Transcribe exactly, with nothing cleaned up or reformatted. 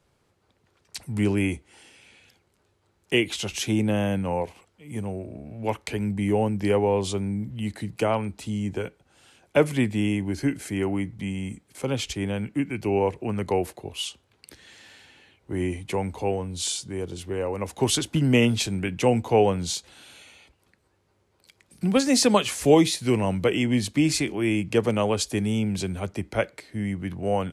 really extra training or, you know, working beyond the hours, and you could guarantee that every day, without fail, we'd be finished training, out the door, on the golf course, with John Collins there as well. And of course, it's been mentioned, but John Collins wasn't he so much foisted on him, but he was basically given a list of names and had to pick who he would want.